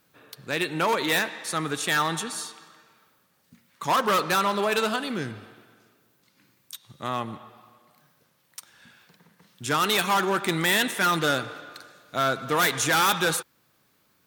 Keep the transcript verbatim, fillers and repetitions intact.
They didn't know it yet, some of the challenges. Car broke down on the way to the honeymoon. Um, Johnny, a hardworking man, found a, uh, the right job to